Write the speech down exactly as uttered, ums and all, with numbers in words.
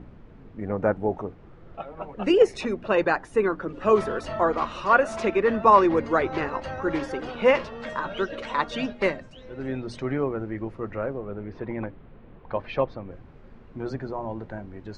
You know, that vocal. These two playback singer-composers are the hottest ticket in Bollywood right now, producing hit after catchy hit. Whether we're in the studio, whether we go for a drive, or whether we're sitting in a coffee shop somewhere, music is on all the time. We just